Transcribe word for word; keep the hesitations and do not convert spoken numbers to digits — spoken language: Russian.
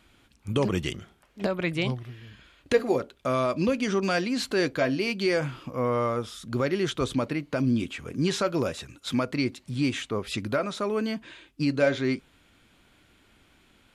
Добрый день. Добрый день. Добрый день. Так вот, многие журналисты, коллеги говорили, что смотреть там нечего. Не согласен. Смотреть есть что всегда на салоне, и даже